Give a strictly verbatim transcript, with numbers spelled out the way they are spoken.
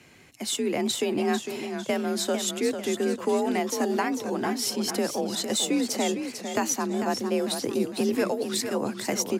asylansøgninger. Dermed så styrtdykkede kurven altså langt under sidste års asyltal, der samlet var det laveste i elleve år, skriver Kristeligt